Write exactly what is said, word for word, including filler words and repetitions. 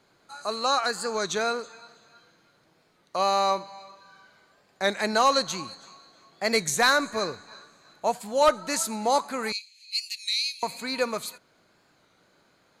Allah Azza wa Jal, uh, an analogy, an example of what this mockery in the name of freedom of speech